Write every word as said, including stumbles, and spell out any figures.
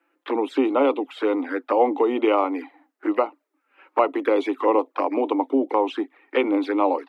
siihen ajatukseen, että onko ideaani hyvä vai pitäisikö odottaa muutama kuukausi ennen sen aloittamista.